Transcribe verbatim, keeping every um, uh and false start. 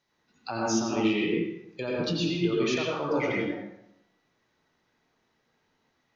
Anne Saint-Léger est la petite-fille de Richard Plantagenet.